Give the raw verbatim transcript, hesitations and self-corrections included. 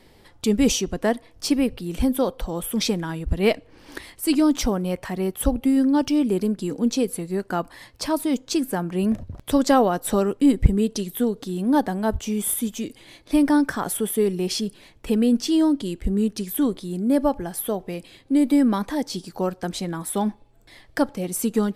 준비 슈바더 치베기 렌조 토 숭셰 나유버레 시경 초네 타레 촉두 nga주 레림기 운체 제교갑 차수 직잠링 촉자와 초르 피미 직주기 nga당갑주 수주 랭강 카수수 레시 대면 지용기 피미 직주기 네밥라 속베 네드 마타지기 거tam시나송 갑테르 시경